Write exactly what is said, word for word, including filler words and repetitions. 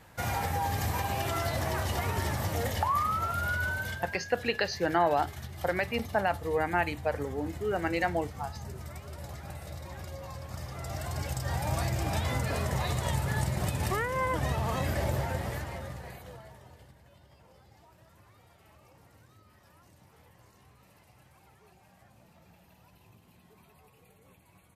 Aquesta aplicació nova permet instal·lar programari per l'Ubuntu de manera molt fàcil.